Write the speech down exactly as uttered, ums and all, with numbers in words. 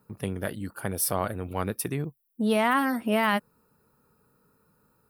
Something that you kinda saw and wanted to do? Yeah, yeah.